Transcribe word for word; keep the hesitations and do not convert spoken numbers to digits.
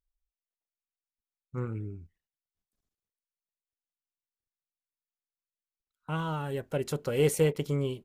うん。ああ、やっぱりちょっと衛生的に